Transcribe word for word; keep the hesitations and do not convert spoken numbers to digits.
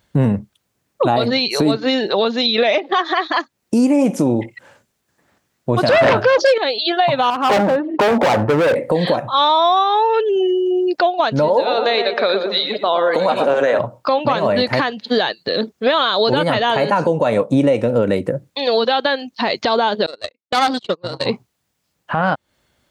嗯，来，我是我是我是一类，一类组。我, 我觉得我个性很一类吧，好，公公管对不对？公管哦，嗯，公管其实是二类的科系 ，sorry， 公管是二类哦，公管是看自然的，没有啦，我知道台大台大公管有一类跟二类的，嗯，我知道，但台交大是二类，交大是纯二类，哈，